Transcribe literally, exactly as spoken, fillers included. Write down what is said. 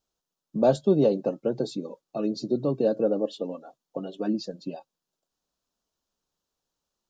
Va estudiar interpretació a l'Institut del Teatre de Barcelona, on es va llicenciar.